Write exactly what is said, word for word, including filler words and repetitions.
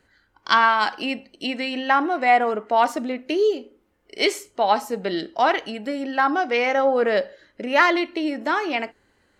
இது இது இல்லாமல் வேற ஒரு பாசிபிலிட்டி இஸ் பாசிபிள், ஆர் இது இல்லாமல் வேற ஒரு ரியாலிட்டி தான் எனக்கு